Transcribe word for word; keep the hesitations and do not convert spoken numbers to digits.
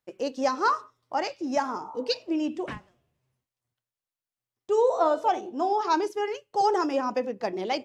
एक यहाँ और एक यहाँ. Okay, we need to add to sorry no hemisphere नहीं, कोन हमें यहाँ पे फिट करने. लाइक